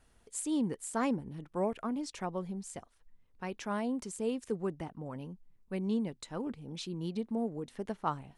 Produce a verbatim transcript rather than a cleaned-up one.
It seemed that Simon had brought on his trouble himself by trying to save the wood that morning when Nina told him she needed more wood for the fire.